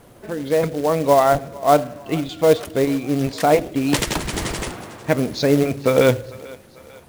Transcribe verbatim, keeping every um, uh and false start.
For example, one guy, I'd, he's supposed to be in safety, haven't seen him for